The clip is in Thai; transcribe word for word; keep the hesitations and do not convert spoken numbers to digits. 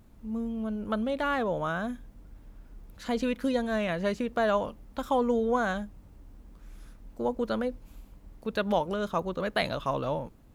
มึงมันมันไม่ได้บอกวะใช้ชีวิตคือยังไงอ่ะใช้ชีวิตไปแล้วถ้าเขารู้อ่ะกูว่ากูจะไม่กูจะบอกเลิกเขากูจะไม่แต่งกับเขาแล้ว